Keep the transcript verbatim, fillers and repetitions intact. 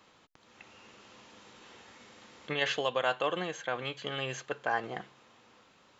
Межлабораторные сравнительные испытания